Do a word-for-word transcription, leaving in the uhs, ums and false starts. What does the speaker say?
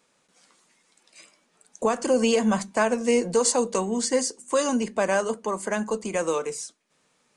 Cuatro días más tarde dos autobuses fueron disparados por francotiradores.